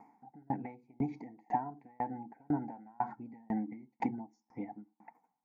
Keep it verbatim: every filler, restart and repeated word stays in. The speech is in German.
Daten, welche nicht entfernt werden, können danach wieder im Bild genutzt werden.